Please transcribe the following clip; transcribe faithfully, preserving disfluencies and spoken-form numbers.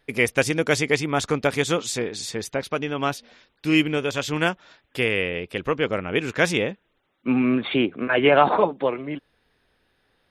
que está siendo casi casi más contagioso, se, se está expandiendo más tu himno de Osasuna que, que el propio coronavirus, casi, ¿eh? Mm, sí, me ha llegado por mil